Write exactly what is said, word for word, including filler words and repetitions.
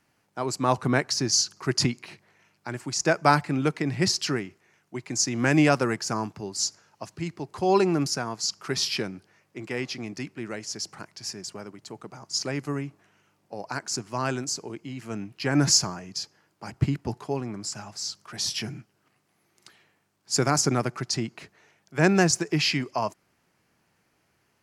That was Malcolm X's critique. And if we step back and look in history, we can see many other examples of people calling themselves Christian, engaging in deeply racist practices, whether we talk about slavery or acts of violence or even genocide by people calling themselves Christian. So that's another critique. Then there's the issue of